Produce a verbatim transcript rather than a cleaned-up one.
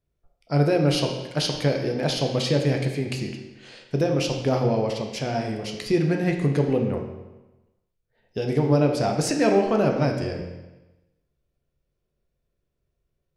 انا دائما اشرب اشرب ك... يعني اشرب اشياء فيها كافيين كثير، فدائما اشرب قهوه واشرب شاي واشرب كثير منها يكون قبل النوم، يعني قبل ما انام بساعه، بس اني اروح وانام عادي يعني.